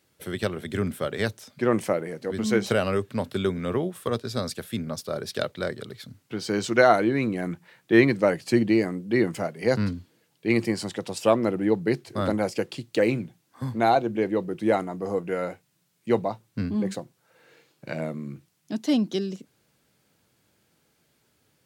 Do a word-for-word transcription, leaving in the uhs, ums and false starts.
För vi kallar det för grundfärdighet. Grundfärdighet, ja, vi precis. Vi tränar upp något i lugn och ro för att det sen ska finnas där i skarpt läge. Liksom. Precis, och det är ju ingen, det är inget verktyg, det är en, det är en färdighet. Mm. Det är ingenting som ska tas fram när det blir jobbigt. Nej. Utan det här ska kicka in mm. när det blev jobbigt och hjärnan behövde jobba. Mm. Liksom. Um. Jag tänker...